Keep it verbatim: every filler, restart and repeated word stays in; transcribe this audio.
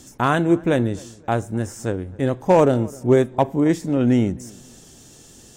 and replenish as necessary in accordance with operational needs.